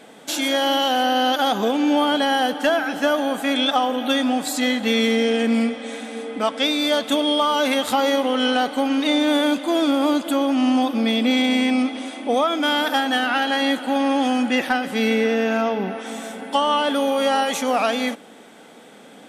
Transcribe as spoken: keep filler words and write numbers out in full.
أشياءهم ولا تعثوا في الأرض مفسدين بقية الله خير لكم إن كنتم مؤمنين وما أنا عليكم بحفيظ قالوا يا شعيب